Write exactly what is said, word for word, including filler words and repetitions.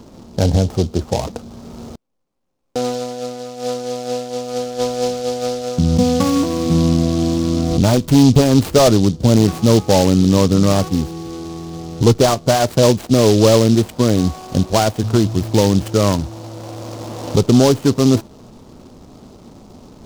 and hence would be fought. nineteen ten started with plenty of snowfall in the northern Rockies. Lookout Pass held snow well into spring, and Placer Creek was flowing strong. But the moisture from the